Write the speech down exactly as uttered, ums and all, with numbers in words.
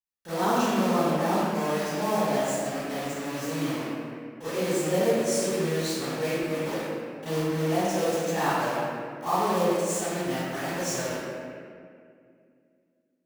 The lounge room on the ground floor is more or less like as a museum, where it is littered with souvenirs from Great Britain and with mementos of travel, all related to some event or episode.